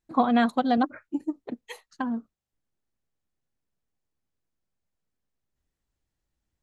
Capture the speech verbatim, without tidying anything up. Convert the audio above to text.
ของอนาคตแล้วเนาะค่ะ